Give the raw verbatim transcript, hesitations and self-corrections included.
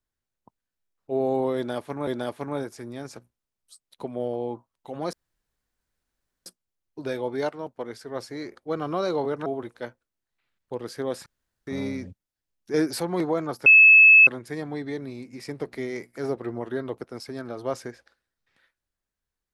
o en la forma, en la forma de enseñanza, como, como es de gobierno, por decirlo así, bueno, no de gobierno pública, por decirlo así, Mm, eh, son muy buenos, te, te lo enseñan muy bien y, y siento que es lo primordial lo que te enseñan las bases.